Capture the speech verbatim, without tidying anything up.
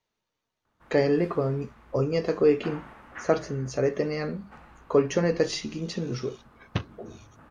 Geldeko oinetakoekin sartzen zaretenean, koltxoneta zikintzen duzue.